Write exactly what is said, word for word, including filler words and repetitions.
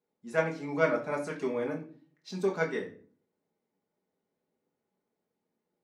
이상 징후가 나타났을 경우에는 신속하게